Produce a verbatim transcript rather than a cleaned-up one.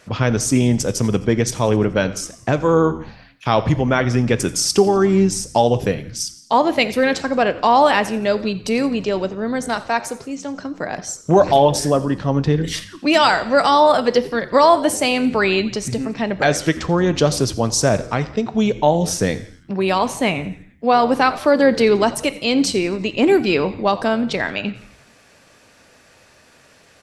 behind the scenes at some of the biggest Hollywood events ever, how People Magazine gets its stories, all the things. All the things. We're going to talk about it all. As you know, we do. We deal with rumors, not facts, so please don't come for us. We're all celebrity commentators. We are. We're all of a different, we're all of the same breed, just different kind of breed. As Victoria Justice once said, I think we all sing. We all sing. Well, without further ado, let's get into the interview. Welcome, Jeremy.